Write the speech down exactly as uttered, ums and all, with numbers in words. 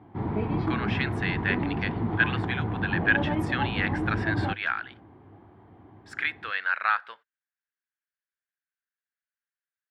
Conoscenze tecniche per lo sviluppo delle percezioni extrasensoriali. Scritto e narrato